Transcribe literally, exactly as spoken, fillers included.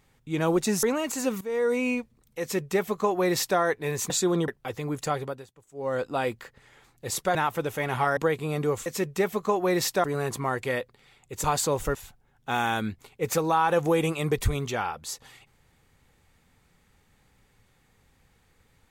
you know, which is freelance is a very, it's a difficult way to start. And especially when you're, I think we've talked about this before, like, especially not for the faint of heart, breaking into a, it's a difficult way to start freelance market. It's a hustle for, um, it's a lot of waiting in between jobs.